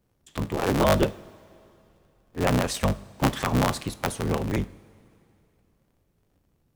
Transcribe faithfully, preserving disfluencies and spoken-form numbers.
franco-allemande, la nation, contrairement à ce qui se passe aujourd'hui,